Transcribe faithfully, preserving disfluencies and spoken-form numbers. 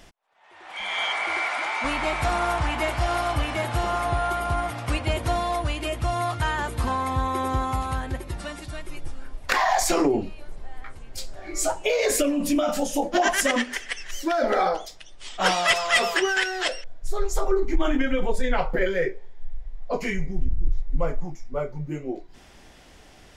We dey go, we dey go, we dey go, we dey go, we dey go AFCON twenty twenty-two. Salon. Ça est, Salon, tu m'as fait support, ça. Frère. Ah, frère. Salon, ça va le qui m'a dit, même pour ça, il appelle. Okay, you good, you good. You my good, you my good, Bengo.